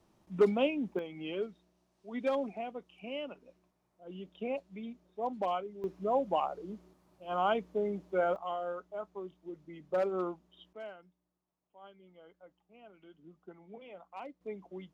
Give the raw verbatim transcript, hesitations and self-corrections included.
The main thing is we don't have a candidate. Uh, you can't beat somebody with nobody, and I think that our efforts would be better spent finding a, a candidate who can win. I think we